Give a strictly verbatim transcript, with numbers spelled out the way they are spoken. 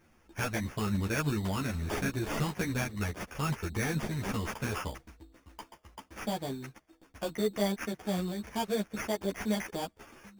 Having fun with everyone in the set is something that makes contra dancing so special. seven. A good dancer family, however, if the set gets messed up,